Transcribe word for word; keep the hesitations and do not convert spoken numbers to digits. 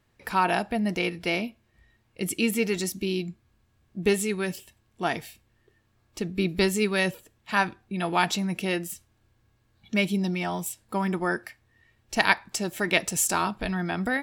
caught up in the day-to-day. It's easy to just be busy with life, to be busy with have, you know, watching the kids, making the meals, going to work, to act, to forget to stop and remember.